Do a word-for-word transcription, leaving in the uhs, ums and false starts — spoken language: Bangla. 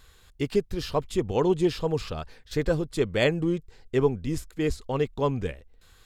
এক্ষেত্রে সবচেয়ে বড় যে সমস্যা সেটা হচ্ছে ব্যান্ডউইথ এবং ডিস্ক স্পেস অনেক কম দেয়